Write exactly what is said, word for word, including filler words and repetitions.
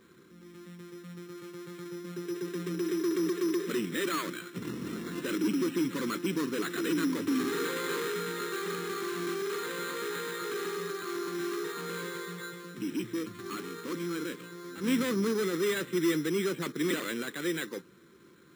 Primera hora. Servicios informativos de la cadena COPE. Dirige Antonio Herrero. Amigos, muy buenos días y bienvenidos a Primera Hora en la cadena COPE.